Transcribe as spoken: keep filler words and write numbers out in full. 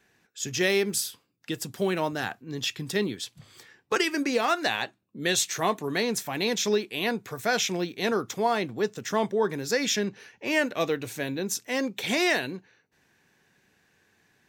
So James gets a point on that. And then she continues. But even beyond that, Miss Trump remains financially and professionally intertwined with the Trump Organization and other defendants and can